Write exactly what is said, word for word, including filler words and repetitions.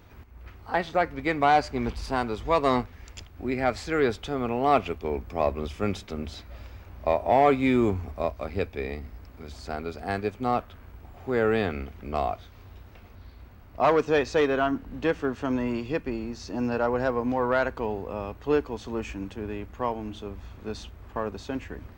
I should like to begin by asking Mister Sanders whether we have serious terminological problems. For instance, uh, are you a, a hippie, Mister Sanders? And if not, wherein not? I would say that I'm different from the hippies in that I would have a more radical uh, political solution to the problems of this part of the century.